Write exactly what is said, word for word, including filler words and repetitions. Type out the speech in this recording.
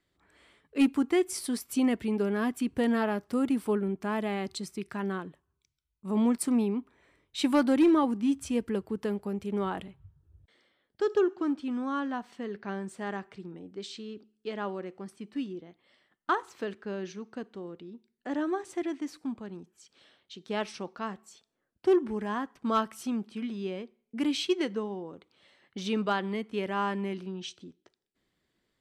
Îi puteți susține prin donații pe naratorii voluntari ai acestui canal. Vă mulțumim și vă dorim audiție plăcută în continuare. Totul continua la fel ca în seara crimei, deși era o reconstituire, astfel că jucătorii rămaseră descumpăniți și chiar șocați. Tulburat, Maxim Tullier greși de două ori. Jean Barnet era neliniștit.